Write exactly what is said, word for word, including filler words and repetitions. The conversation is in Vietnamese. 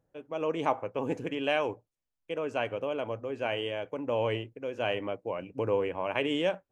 Ba lô đi học của tôi tôi đi leo. Cái đôi giày của tôi là một đôi giày à, quân đội, cái đôi giày mà của bộ đội họ hay đi á.